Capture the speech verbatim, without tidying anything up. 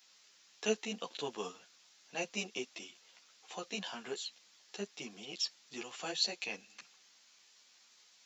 thirteen October nineteen eighty, fourteen hundred thirty minutes zero five seconds.